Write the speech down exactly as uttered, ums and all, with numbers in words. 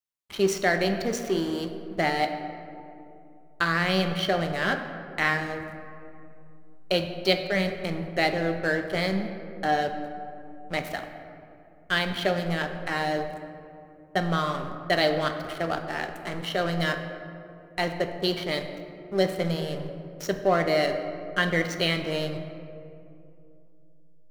she's starting to see that I am showing up as a different and better version of myself. I'm showing up as the mom that I want to show up as. I'm showing up as the patient, listening, supportive, understanding,